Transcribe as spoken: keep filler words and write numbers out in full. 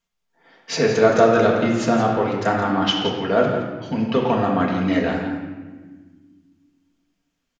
Se trata de la pizza napolitana más popular, junto con la marinara.